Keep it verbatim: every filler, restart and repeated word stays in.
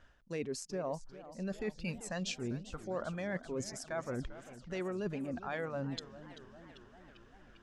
Later still, in the fifteenth century, before America was discovered, they were living in Ireland.